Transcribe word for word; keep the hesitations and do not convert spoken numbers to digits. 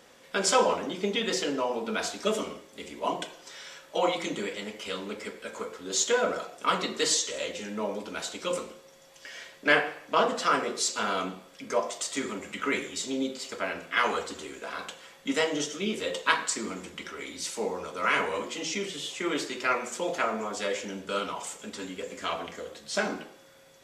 and so on. And you can do this in a normal domestic oven if you want, or you can do it in a kiln equipped with a stirrer. I did this stage in a normal domestic oven. Now, by the time it's um, got to two hundred degrees, and you need to take about an hour to do that, you then just leave it at two hundred degrees for another hour, which ensures, ensures the full caramelisation and burn off until you get the carbon coated sand.